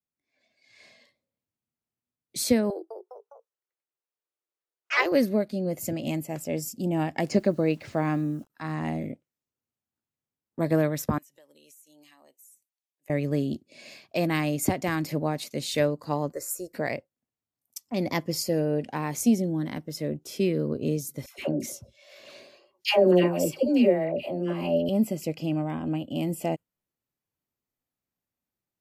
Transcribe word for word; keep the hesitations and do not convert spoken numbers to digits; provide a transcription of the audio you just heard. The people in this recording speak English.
So I was working with some ancestors. You know, I took a break from uh, regular responsibilities, seeing how it's very late. And I sat down to watch this show called The Secret. And episode, uh, season one, episode two is The Things. And when I was sitting there and my ancestor came around, my ancestor